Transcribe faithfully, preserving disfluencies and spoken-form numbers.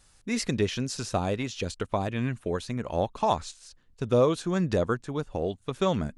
These conditions society is justified in enforcing at all costs to those who endeavor to withhold fulfillment.